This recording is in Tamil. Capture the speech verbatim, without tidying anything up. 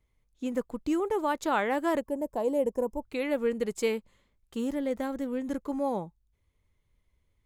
இந்த குட்டியூண்டு வாட்ச் அழகா இருக்குன்னு கைல எடுக்கறப்போ கீழ விழுந்துடுச்சே. கீறல் ஏதாவது விழுந்திருக்குமோ?